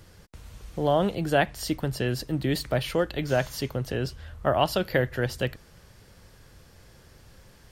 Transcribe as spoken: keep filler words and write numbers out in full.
Long exact sequences induced by short exact sequences are also characteristic